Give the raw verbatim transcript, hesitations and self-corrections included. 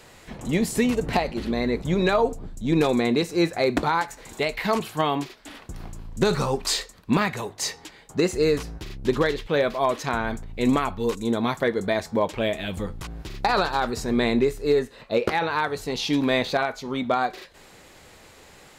You see the package, man. If you know, you know, man. This is a box that comes from the GOAT, my GOAT. This is the greatest player of all time in my book. You know, my favorite basketball player ever, Allen Iverson, man. This is a Allen Iverson shoe, man. Shout out to Reebok.